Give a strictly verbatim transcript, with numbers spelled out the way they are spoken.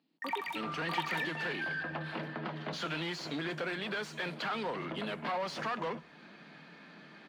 In twenty twenty-three, Sudanese military leaders entangled in a power struggle